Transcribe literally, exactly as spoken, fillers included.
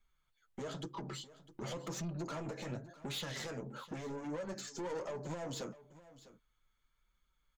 وياخدوا كوبي ويحطوا في نوت بوك عندك هنا ويشغلوا ويولد في او براوزر